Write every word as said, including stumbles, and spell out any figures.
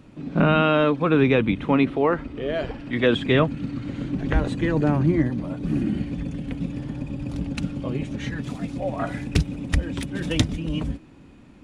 Uh, what do they got to be? twenty-four? Yeah. You got a scale? I got a scale down here, but oh, he's for sure twenty-four. There's there's eighteen.